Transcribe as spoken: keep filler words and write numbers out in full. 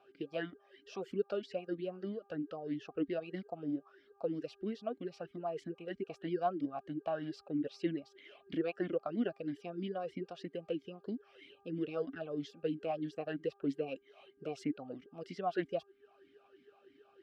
que ya su fruto se ha ido viendo tanto en su propia vida como, como después, ¿no? Con esa suma de santidad y que está ayudando a tantas conversiones. Rebeca Rocamora, que nació en mil novecientos setenta y cinco y murió a los veinte años de edad después de, de ese tumor. Muchísimas gracias.